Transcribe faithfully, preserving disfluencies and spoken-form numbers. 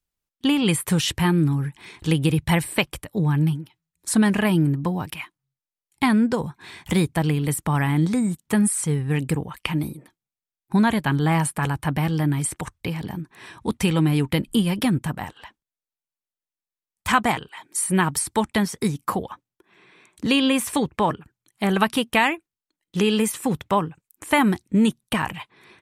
Lillys tuschpennor ligger i perfekt ordning, som en regnbåge. Ändå ritar Lillys bara en liten sur grå kanin. Hon har redan läst alla tabellerna i sportdelen och till och med gjort en egen tabell. Tabell, snabbsportens I K. Lillys fotboll, elva kickar. Lillys fotboll, fem nickar.